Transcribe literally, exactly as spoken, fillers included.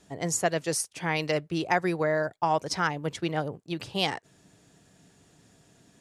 instead of just trying to be everywhere all the time, which we know you can't.